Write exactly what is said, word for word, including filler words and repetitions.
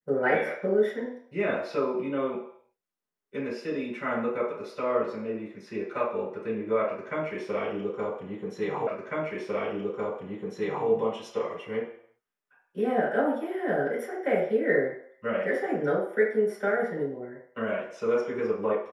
Light pollution? Yeah, so, you know, in the city, you try and look up at the stars and maybe you can see a couple, but then you go out to the countryside, you look up and you can see a whole to the countryside, you look up and you can see a whole bunch of stars, right? Yeah. Oh, yeah. It's like that here. Right. There's like no freaking stars anymore. Right. So that's because of light